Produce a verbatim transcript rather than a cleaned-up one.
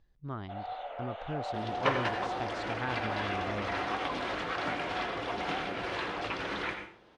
Mind, I'm a person who always expects to have my own way.